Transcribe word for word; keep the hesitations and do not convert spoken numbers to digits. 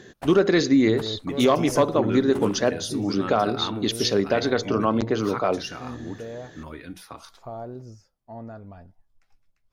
Dura tres dies i hom hi pot gaudir de concerts musicals i especialitats gastronòmiques locals.